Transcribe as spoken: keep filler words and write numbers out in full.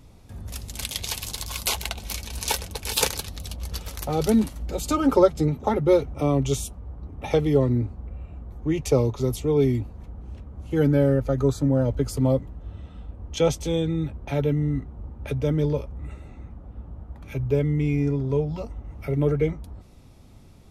I've been, I've still been collecting quite a bit, uh, just heavy on retail, because that's really here and there. If I go somewhere, I'll pick some up. Justin Adam, Ademilola, Ademilola out of Notre Dame.